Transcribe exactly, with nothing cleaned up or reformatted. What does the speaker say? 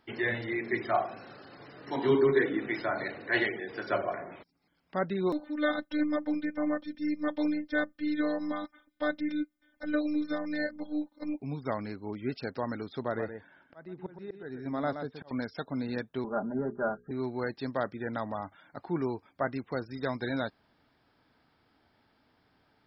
ကျန်းရေးကိစ္စဖွံ့ဖြိုးတိုးတက်ရေးကိစ္စနဲ့တိုက်ရိုက်ဆက်စပ်ပါတယ်ပါတီကိုခုလာအတွင်းမှာပုံတင်တော်မှာဖြစ်ပြီးမပုံနေကြပြီးတော့မှပါတီအလုံးမှုဆောင်နဲ့ဘဟုအမှုဆောင်တွေကိုရွေးချယ်သွားမယ်လို့ဆိုပါတယ်ပါတီဖွဲ့စည်းအတွက်ဒီဇင်ဘာလ၁၆နဲ့၁၇ရက်တို့ကနှစ်ရက်ကြာစီအိုပွဲကျင်းပပြီးတဲ့နောက်မှာအခုလိုပါတီဖွဲ့စည်းကြောင်းသတင်းစာ